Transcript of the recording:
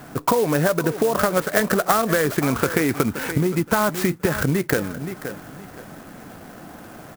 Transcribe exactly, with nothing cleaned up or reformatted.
komen hebben de voorgangers enkele aanwijzingen gegeven, meditatietechnieken.